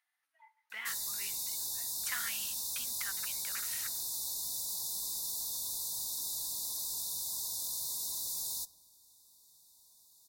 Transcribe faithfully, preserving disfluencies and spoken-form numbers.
back with giant tinted windows.